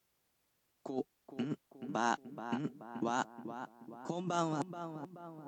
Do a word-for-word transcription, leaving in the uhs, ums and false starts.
こんばんは。こんばんは。